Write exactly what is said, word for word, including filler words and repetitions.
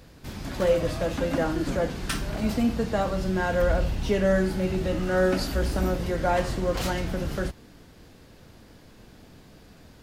played, especially down the stretch. Do you think that that was a matter of jitters, maybe a bit nerves for some of your guys who were playing for the first